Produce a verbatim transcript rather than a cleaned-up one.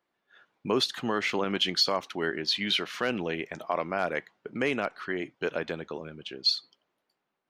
Most commercial imaging software is user-friendly and automatic, but may not create bit-identical images.